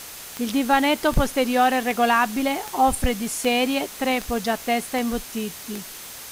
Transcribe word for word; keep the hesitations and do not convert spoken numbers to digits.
Il divanetto posteriore regolabile offre di serie tre poggiatesta imbottiti.